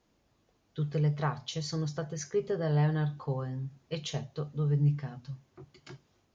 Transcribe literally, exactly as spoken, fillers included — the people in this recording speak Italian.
Tutte le tracce sono state scritte da Leonard Cohen, eccetto dove indicato.